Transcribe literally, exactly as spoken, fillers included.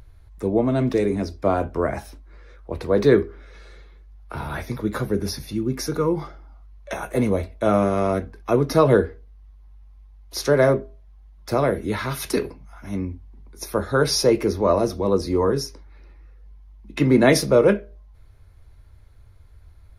The woman I'm dating has bad breath. What do I do? Uh, I think we covered this a few weeks ago. Uh, anyway, uh, I would tell her, straight out, tell her, you have to. I mean, it's for her sake as well, as well as yours. You can be nice about it.